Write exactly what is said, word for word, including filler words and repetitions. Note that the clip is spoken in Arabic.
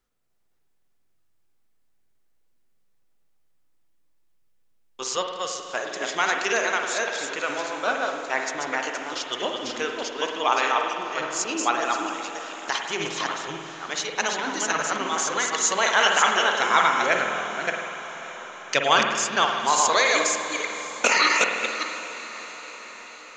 بالظبط. بس فانت مش معنى كده انا بس عشان كده معظم بقى في حاجه اسمها معده التشطيبات، من كده التشطيبات دول على يلعبوا مهندسين وعلى يلعبوا تحتيهم متحدثين. ماشي، انا مهندس، انا بتعامل مع الصنايعي، الصنايعي انا بتعامل انا كعامل انا كمهندس مع الصنايعي.